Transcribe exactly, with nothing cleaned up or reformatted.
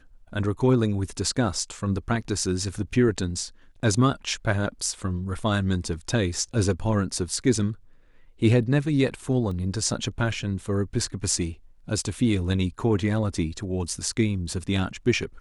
and recoiling with disgust from the practices of the Puritans, as much, perhaps, from refinement of taste as abhorrence of schism, he had never yet fallen into such a passion for episcopacy as to feel any cordiality towards the schemes of the Archbishop.